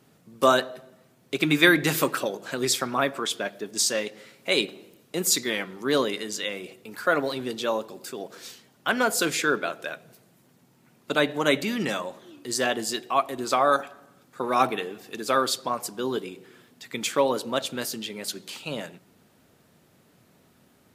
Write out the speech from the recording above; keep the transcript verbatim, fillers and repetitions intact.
But it can be very difficult, at least from my perspective, to say, hey, Instagram really is an incredible evangelical tool. I'm not so sure about that. But I, what I do know is that is it, it is our prerogative, it is our responsibility to control as much messaging as we can